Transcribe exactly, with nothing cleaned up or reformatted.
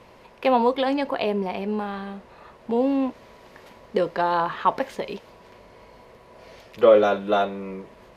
Cái mong ước lớn nhất của em là em uh, muốn được uh, học bác sĩ. Rồi là là